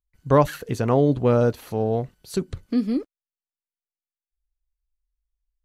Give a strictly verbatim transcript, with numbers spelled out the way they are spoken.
Broth is an old word for soup. Mm-hmm.